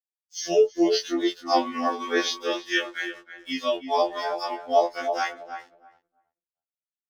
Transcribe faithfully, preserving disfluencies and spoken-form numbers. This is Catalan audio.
Fou construït al nord-oest del terme i del qual cal el qual pertany.